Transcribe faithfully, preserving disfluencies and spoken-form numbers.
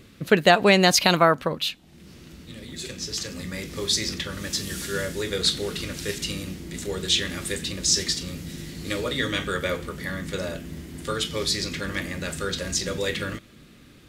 put it that way, and that's kind of our approach. You know, you've consistently made postseason tournaments in your career. I believe it was fourteen of fifteen before this year, now fifteen of sixteen. You know, what do you remember about preparing for that first postseason tournament and that first N C double A tournament?